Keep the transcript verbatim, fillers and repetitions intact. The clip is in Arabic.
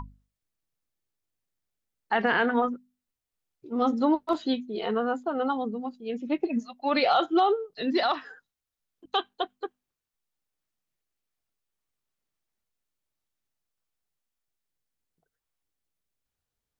انا انا مص- مصدومه فيكي، انا حاسه ان انا مصدومه فيكي، انت فكرك ذكوري اصلا. انت اه.